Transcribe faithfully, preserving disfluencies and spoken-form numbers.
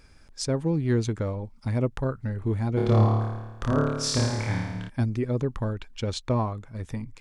Several years ago, I had a partner who had a dog, part stag, and the other part just dog, I think.